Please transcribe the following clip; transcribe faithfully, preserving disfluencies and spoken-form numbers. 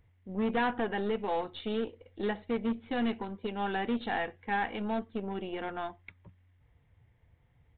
Guidata dalle voci, la spedizione continuò la ricerca e molti morirono.